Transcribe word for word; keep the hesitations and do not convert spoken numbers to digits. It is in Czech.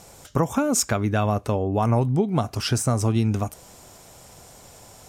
Procházka, vydává to OneNotebook, má to šestnásť hodín dvadsať.